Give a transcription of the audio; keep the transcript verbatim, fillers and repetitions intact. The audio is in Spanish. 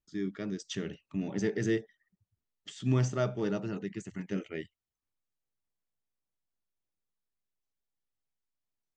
estoy educando, es chévere. Como ese, ese pues, muestra de poder a pesar de que esté frente al rey.